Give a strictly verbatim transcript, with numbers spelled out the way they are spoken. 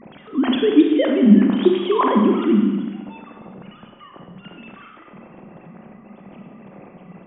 Votre termine de fiction radiophonique.